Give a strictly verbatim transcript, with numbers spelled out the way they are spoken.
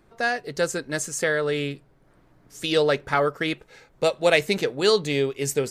that. It doesn't necessarily feel like power creep, but what I think it will do is those